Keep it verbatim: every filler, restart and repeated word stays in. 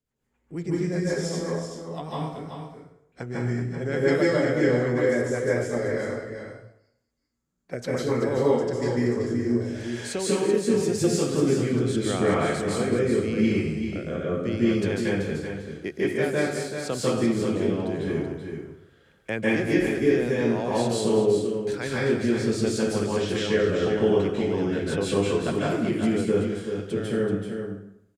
We can we do that. That's so often. often. I mean, I mean, I feel like, I feel like, like that's, that's, that's like, uh, yeah. That's, that's one of the goals, to be able to do that. So, so is this is something that you describe as a way of being, uh, being attentive? If, if that's something something to do, and, and if it then also kind of gives us a sense of wanting to share that, pull people in, and social, you use the term.